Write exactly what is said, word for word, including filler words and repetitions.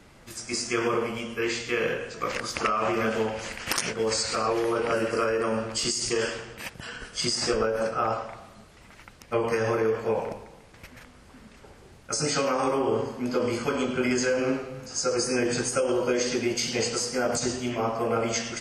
Vždycky z těch hor vidíte ještě třeba kus trávy nebo, nebo skálu, ale tady teda jenom čistě, čistě led a velké hory okolo. Já jsem šel nahoru tímto východním pilířem, se myslím, že představu toto ještě větší než ta stěna předtím, má to na výšku